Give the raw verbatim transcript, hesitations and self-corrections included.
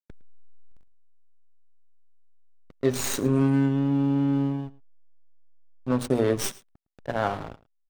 Es un, no sé, es, ah,